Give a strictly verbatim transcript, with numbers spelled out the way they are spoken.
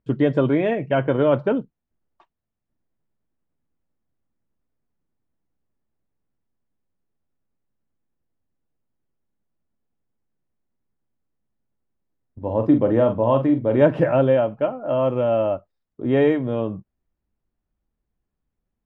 छुट्टियां चल रही हैं, क्या कर रहे हो आजकल? बहुत ही बढ़िया, बहुत ही बढ़िया ख्याल है आपका। और अ, ये